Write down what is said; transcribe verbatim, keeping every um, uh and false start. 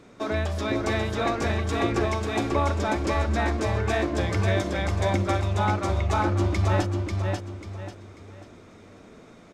Por eso es que yo le digo, no importa que me molesten, que me pongan una ropa.